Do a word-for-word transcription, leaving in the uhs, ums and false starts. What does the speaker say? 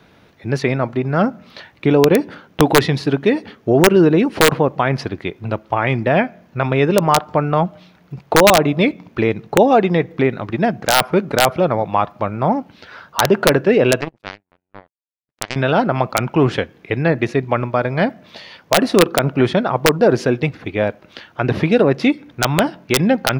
என்ன செய்யணும் அப்படின்னா கீழே ஒரு டூ கொஷின்ஸ் இருக்குது, ஒவ்வொரு இதுலேயும் ஃபோர் ஃபோர் பாயிண்ட்ஸ் இருக்குது. இந்த பாயிண்ட்டை நம்ம எதில் மார்க் பண்ணோம்? Coordinate plane. கோஆர்டினேட் பிளேன் அப்படின்னா கிராஃபு, கிராஃபில் நம்ம மார்க் பண்ணோம். அதுக்கடுத்து எல்லாத்தையும் ஃபைனலாக நம்ம கன்க்ளூஷன் என்ன டிசைட் பண்ண பாருங்கள். What is your conclusion about the resulting figure? அந்த ஃபிகரை வச்சு நம்ம என்ன கன்